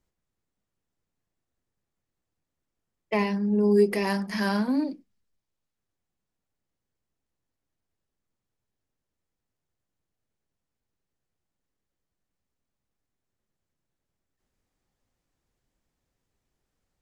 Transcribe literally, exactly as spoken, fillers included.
Càng lùi càng thắng.